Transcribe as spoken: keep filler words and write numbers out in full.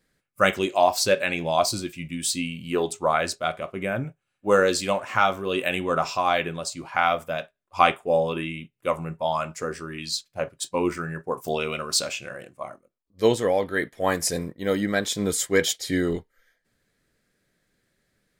frankly, offset any losses if you do see yields rise back up again. Whereas you don't have really anywhere to hide unless you have that high quality government bond treasuries type exposure in your portfolio in a recessionary environment. Those are all great points. And, you know, you mentioned the switch to